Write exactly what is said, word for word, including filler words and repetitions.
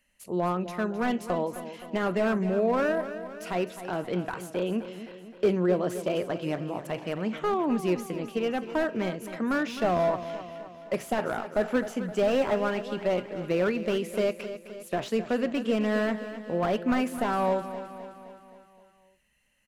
Long-term rentals. Now, there are more types of investing in real estate, like you have multifamily homes, you have syndicated apartments, commercial, et cetera. But for today, I want to keep it very basic, especially for the beginner, like myself.